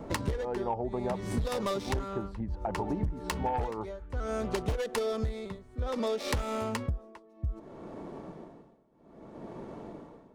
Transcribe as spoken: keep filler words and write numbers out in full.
uh, you know, holding up because he's, I believe he's smaller. Give it to me, slow motion.